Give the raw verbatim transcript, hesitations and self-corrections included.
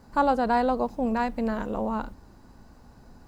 ถ้าเราจะได้เราก็คงได้ไปนานแล้วอะ